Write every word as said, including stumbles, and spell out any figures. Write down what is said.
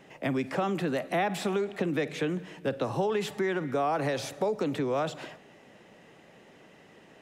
And we come to the absolute conviction that the Holy Spirit of God has spoken to us